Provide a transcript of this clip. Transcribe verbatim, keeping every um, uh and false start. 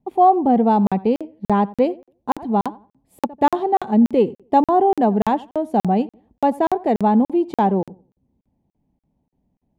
Form ભરવા માટે રાત્રે અથવા સપ્તાહના અંતે તમારો નવરાશનો સમય પસાર કરવાનું વિચારો.